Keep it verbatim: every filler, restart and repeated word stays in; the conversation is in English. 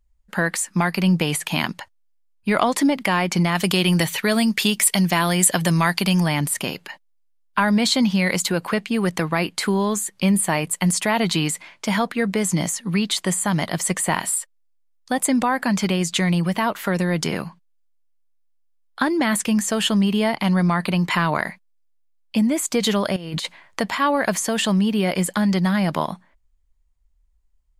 Perks Marketing Basecamp, your ultimate guide to navigating the thrilling peaks and valleys of the marketing landscape. Our mission here is to equip you with the right tools, insights, and strategies to help your business reach the summit of success. Let's embark on today's journey without further ado. Unmasking social media and remarketing power. In this digital age, the power of social media is undeniable.